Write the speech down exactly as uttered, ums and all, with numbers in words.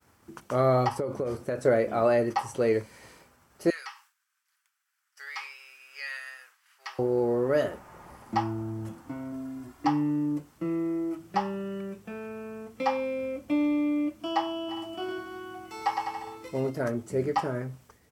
Oh, so close. That's all right. I'll edit this later. Two, three, and four, and... One more time. Take your time.